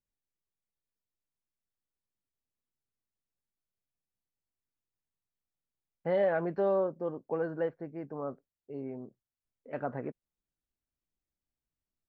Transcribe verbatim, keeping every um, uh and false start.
হ্যাঁ, আমি তো তোর কলেজ লাইফ থেকেই তোমার এই একা থাকি।